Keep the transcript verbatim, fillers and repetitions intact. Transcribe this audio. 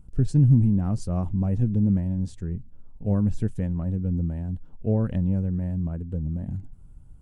The person whom he now saw might have been the man in the street, or Mister Finn might have been the man, or any other man might have been the man.